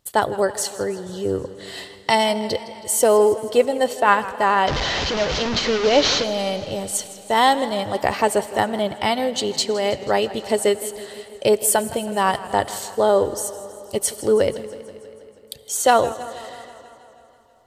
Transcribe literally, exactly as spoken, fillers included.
that works for you. And so given the fact that, you know, intuition is feminine, like it has a feminine energy to it, right? Because it's it's something that that flows. It's fluid. So